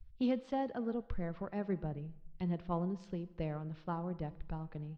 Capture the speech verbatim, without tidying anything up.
He had said a little prayer for everybody, and had fallen asleep there on the flower-decked balcony.